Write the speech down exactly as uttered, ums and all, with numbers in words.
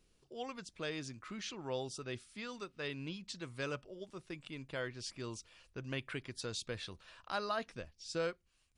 all of its players in crucial roles, so they feel that they need to develop all the thinking and character skills that make cricket so special. I like that. So